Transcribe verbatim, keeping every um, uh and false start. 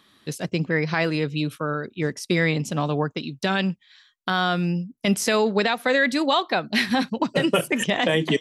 just, I think, very highly of you for your experience and all the work that you've done. Um, and so without further ado, welcome once again. Thank you.